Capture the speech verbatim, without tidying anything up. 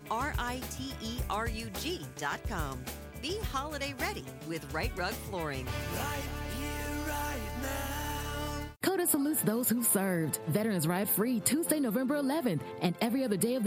R I T E R U G dot com. Be holiday ready with Right Rug Flooring. Right here, right now. COTA salutes those who served. Veterans Ride free Tuesday, November eleventh, and every other day of the